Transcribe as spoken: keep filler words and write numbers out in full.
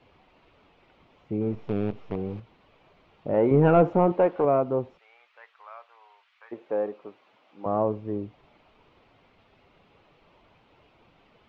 Sim, sim, sim. É, em relação ao teclado, sim, teclado, periféricos, mouse.